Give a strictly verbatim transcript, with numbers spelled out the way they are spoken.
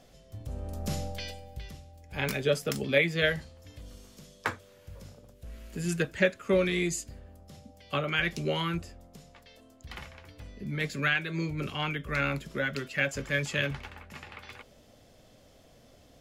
and adjustable laser. This is the Pet Cronies automatic wand. It makes random movement on the ground to grab your cat's attention.